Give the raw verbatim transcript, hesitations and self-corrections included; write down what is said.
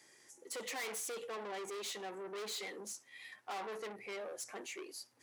to try and seek normalization of relations uh, with imperialist countries.